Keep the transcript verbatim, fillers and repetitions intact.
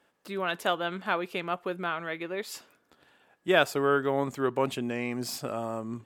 Do you want to tell them how we came up with Mountain Regulars? Yeah, so we're going through a bunch of names. Um,